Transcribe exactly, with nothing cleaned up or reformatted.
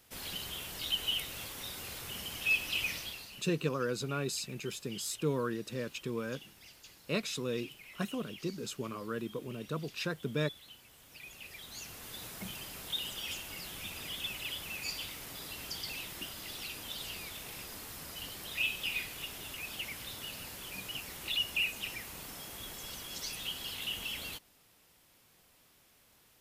Particular has a nice, interesting story attached to it. Actually, I thought I did this one already, but when I double-checked the back...